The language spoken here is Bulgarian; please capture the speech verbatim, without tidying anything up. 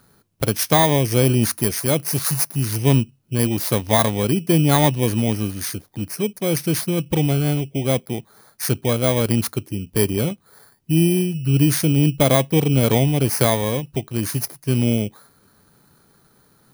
представа за елинския свят, че всички извън него са варвари, те нямат възможност да се включват. Това естествено е променено, когато се появява Римската империя и дори самия император Нерон решава, покрай всичките му